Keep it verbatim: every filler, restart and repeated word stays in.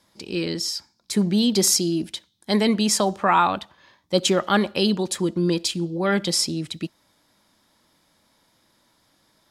is to be deceived and then be so proud that you're unable to admit you were deceived.